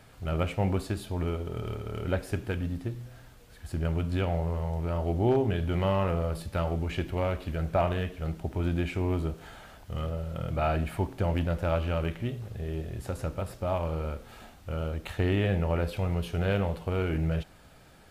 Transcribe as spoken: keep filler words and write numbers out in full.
On a vachement bossé sur l'acceptabilité. C'est bien beau de dire on, on veut un robot, mais demain, le, si tu as un robot chez toi qui vient te parler, qui vient te proposer des choses, euh, bah, il faut que tu aies envie d'interagir avec lui. Et, et ça, ça passe par euh, euh, créer une relation émotionnelle entre une machine